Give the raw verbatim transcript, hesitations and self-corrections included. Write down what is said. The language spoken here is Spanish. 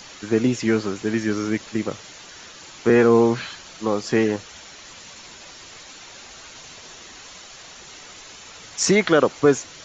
Es delicioso, es delicioso ese clima. Pero, no sé. Sí, claro, pues